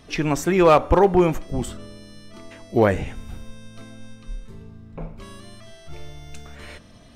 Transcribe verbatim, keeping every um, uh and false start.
чернослива. Пробуем вкус. Ой.